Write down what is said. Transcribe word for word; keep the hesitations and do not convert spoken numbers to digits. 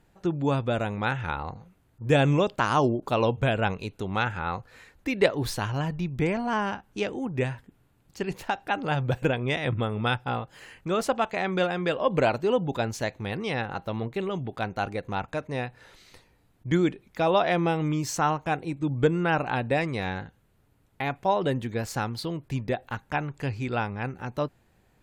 Satu buah barang mahal dan lo tahu kalau barang itu mahal, tidak usahlah dibela. Ya udah, ceritakanlah barangnya emang mahal. Nggak usah pakai embel-embel. Oh berarti lo bukan segmennya, atau mungkin lo bukan target marketnya. Dude, kalau emang misalkan itu benar adanya, Apple dan juga Samsung tidak akan kehilangan atau